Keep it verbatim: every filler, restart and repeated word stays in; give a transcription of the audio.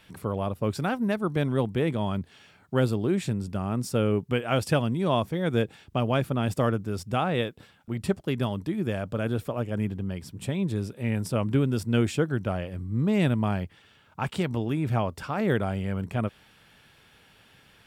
for a lot of folks. And I've never been real big on resolutions, Don. So, but I was telling you off air that my wife and I started this diet. We typically don't do that, but I just felt like I needed to make some changes. And so I'm doing this no sugar diet, and man, am I, I can't believe how tired I am and kind of